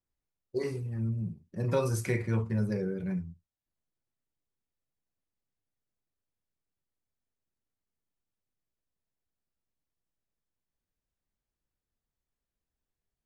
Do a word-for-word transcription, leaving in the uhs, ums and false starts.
Eh, entonces, ¿qué, qué opinas de Berlín?